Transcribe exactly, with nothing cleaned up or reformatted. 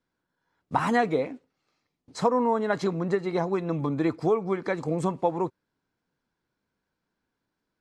만약에 서른 의원이나 지금 문제 제기하고 있는 분들이 구월 구일까지 공선법으로